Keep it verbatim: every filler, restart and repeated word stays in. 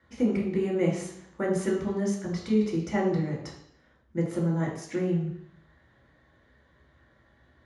Nothing can be amiss when simpleness and duty tender it. Midsummer Night's Dream.